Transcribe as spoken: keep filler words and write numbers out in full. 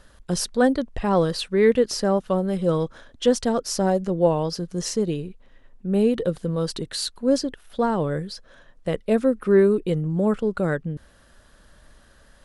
A splendid palace reared itself on the hill just outside the walls of the city, made of the most exquisite flowers that ever grew in mortal garden.